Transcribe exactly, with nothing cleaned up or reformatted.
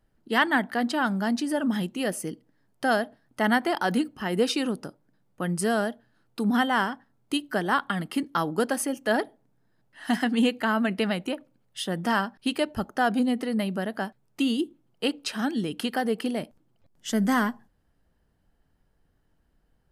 या नाटकांच्या अंगांची जर माहिती असेल तर त्यांना ते अधिक फायदेशीर होतं. पण जर तुम्हाला ती कला आणखीन अवगत असेल तर मी हे का म्हणते माहितीये, श्रद्धा ही काही फक्त अभिनेत्री नाही बरं का, ती एक छान लेखिका देखील आहे. श्रद्धा